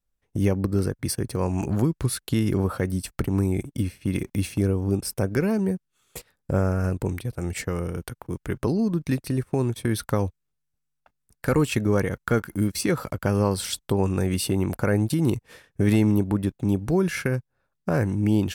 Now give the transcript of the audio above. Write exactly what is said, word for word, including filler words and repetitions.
Я буду записывать вам выпуски, выходить в прямые эфиры, эфиры в Инстаграме. А, помните, я там еще такую приблуду для телефона все искал. Короче говоря, как и у всех, оказалось, что на весеннем карантине времени будет не больше, а меньше,